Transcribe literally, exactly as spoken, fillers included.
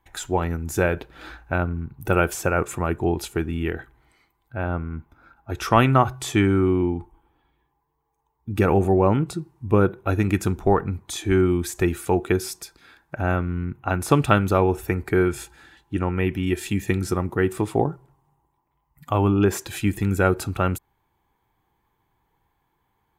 X, Y, and Z um, that I've set out for my goals for the year. Um, I try not to get overwhelmed, but I think it's important to stay focused. Um, and sometimes I will think of, you know, maybe a few things that I'm grateful for. I will list a few things out sometimes.